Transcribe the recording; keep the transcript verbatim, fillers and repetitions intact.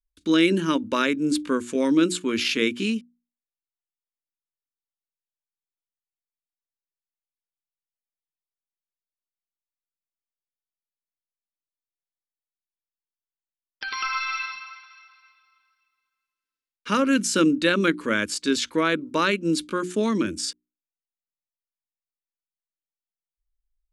Explain how Biden's performance was shaky. How did some Democrats describe Biden's performance?